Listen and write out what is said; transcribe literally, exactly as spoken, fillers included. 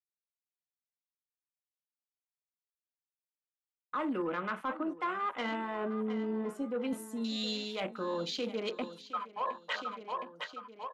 Allora, una facoltà, ehm, se dovessi, ecco, scegliere ex aequo